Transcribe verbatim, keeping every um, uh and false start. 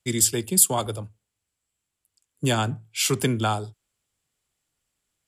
സീരീസിലേക്ക് സ്വാഗതം. ഞാൻ ശ്രുതിൻ ലാൽ.